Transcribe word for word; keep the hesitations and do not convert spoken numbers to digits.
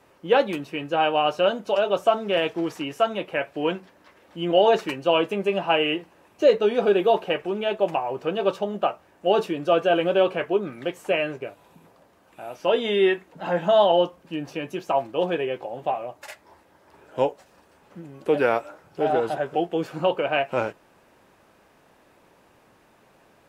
而家完全就係話想作一個新嘅故事、新嘅劇本，而我嘅存在正正係即係對於佢哋嗰個劇本嘅一個矛盾、一個衝突。我嘅存在就係令佢哋個劇本唔 make sense 嘅，係啊，所以係咯，我完全係接受唔到佢哋嘅講法咯。好，多謝啊，多謝。係補補充多句係。